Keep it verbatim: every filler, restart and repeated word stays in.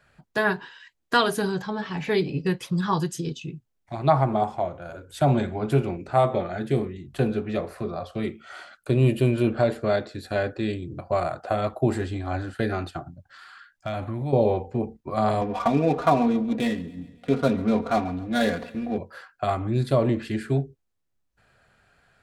但是到了最后，他们还是一个挺好的结局。啊，那还蛮好的。像美国这种，它本来就以政治比较复杂，所以根据政治拍出来题材电影的话，它故事性还是非常强的。啊、不过我不啊、我韩国看过一部电影，就算你没有看过，你应该也听过啊、名字叫《绿皮书》。